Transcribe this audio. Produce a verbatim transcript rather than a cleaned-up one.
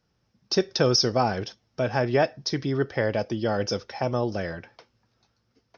Tiptoe survived, but had yet to be repaired at the yards of Cammell Laird.